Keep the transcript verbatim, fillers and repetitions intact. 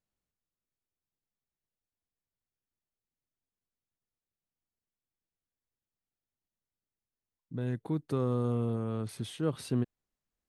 Ben écoute, euh, c'est sûr, si mes